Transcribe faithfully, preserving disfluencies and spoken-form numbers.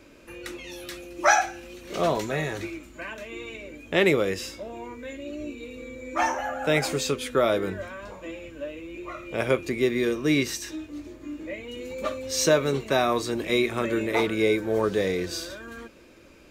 Oh, man. Anyways, thanks for subscribing. I hope to give you at least seven thousand eight hundred eighty-eight more days.